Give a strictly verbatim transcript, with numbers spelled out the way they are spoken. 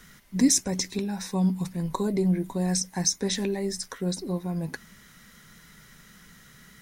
This particular form of encoding requires a specialized crossover mechanism.